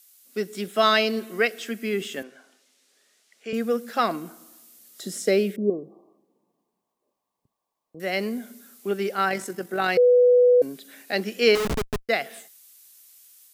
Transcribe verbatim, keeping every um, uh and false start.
with divine retribution. He will come to save you. Then will the eyes of the blind and the ears of the deaf